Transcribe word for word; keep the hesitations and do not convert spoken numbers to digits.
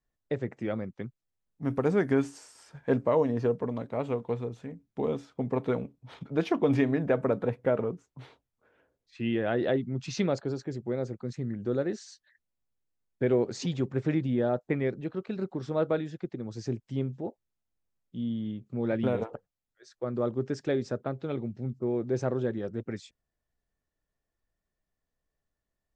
Efectivamente. Me parece que es el pago inicial por una casa o cosas así. Puedes comprarte un... De hecho, con cien mil te da para tres carros. Sí, hay, hay muchísimas cosas que se pueden hacer con cien mil dólares, pero sí, yo preferiría tener, yo creo que el recurso más valioso que tenemos es el tiempo y como la Claro. libertad. Pues, cuando algo te esclaviza tanto, en algún punto desarrollarías depresión.